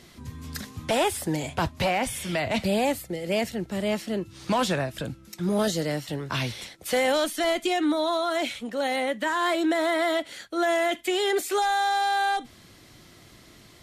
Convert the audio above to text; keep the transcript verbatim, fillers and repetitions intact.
Pesme? Pa pesme. Pesme, refren, pa refren. Može refren? Može refren. Ajde. Ceo svet je moj, gledaj me, letim slob.